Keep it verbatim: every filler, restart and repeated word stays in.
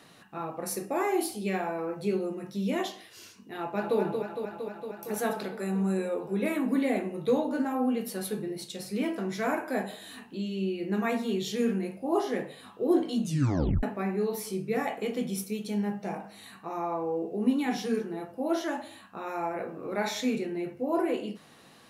Просыпаюсь, я делаю макияж, потом, потом, потом, потом, потом завтракаем, мы гуляем, гуляем мы долго на улице, особенно сейчас летом, жарко, и на моей жирной коже он идеально повел себя, это действительно так. У меня жирная кожа, расширенные поры, и